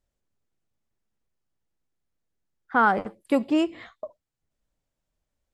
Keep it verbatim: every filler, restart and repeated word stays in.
हाँ क्योंकि